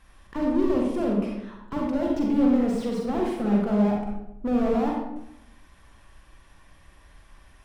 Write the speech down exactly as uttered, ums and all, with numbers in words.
I really think I'd like to be a minister's wife when I grow up, Marilla.